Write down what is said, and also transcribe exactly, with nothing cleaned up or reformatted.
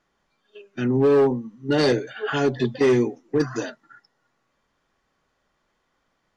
and will know how to deal with them.